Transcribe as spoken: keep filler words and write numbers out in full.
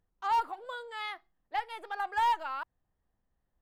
เออของมึงไงแล้วไงจะมาล้ำเลิกเหรอ